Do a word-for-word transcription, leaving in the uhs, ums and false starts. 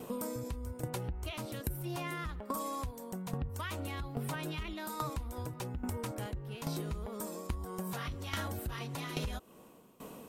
kesho si yako. Fanya ufanyalo, kumbuka kesho. Fanya ufanyayo.